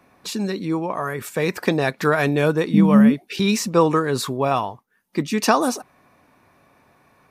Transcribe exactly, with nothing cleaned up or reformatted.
That you are a faith connector. I know that you mm-hmm. are a peace builder as well. Could you tell us?